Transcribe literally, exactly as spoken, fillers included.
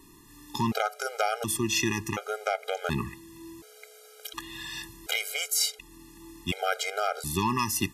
contractând anusul și retrăgând abdomenul. Priviți imaginar zona situată